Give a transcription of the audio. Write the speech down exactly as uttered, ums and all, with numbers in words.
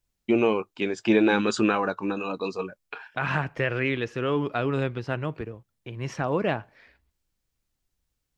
y uno quienes quieren nada más una hora con una nueva consola. Ah, terrible. Seguro algunos deben pensar, no, pero en esa hora.